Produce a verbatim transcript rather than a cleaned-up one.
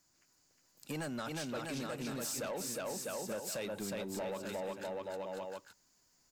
in a nutshell, like in, like in itself, self, self, let's say doing a lawak, lawak, lawak, lawak, lawak,